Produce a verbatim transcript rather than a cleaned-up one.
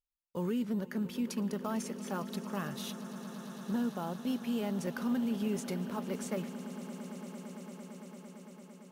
or even the computing device itself to crash. Mobile V P Ns are commonly used in public safety